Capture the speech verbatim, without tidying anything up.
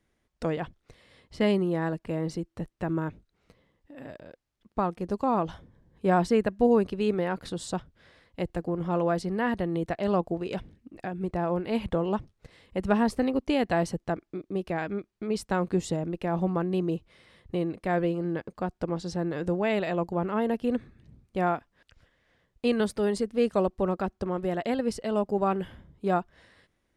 toja. Sen jälkeen sitten tämä äh, palkintogaala. Ja siitä puhuinkin viime jaksossa, että kun haluaisin nähdä niitä elokuvia, äh, mitä on ehdolla, että vähän sitä niinku tietäisi, että mikä, mistä on kyse, mikä on homman nimi, niin kävin katsomassa sen The Whale-elokuvan ainakin. Ja innostuin sitten viikonloppuna katsomaan vielä Elvis-elokuvan. Ja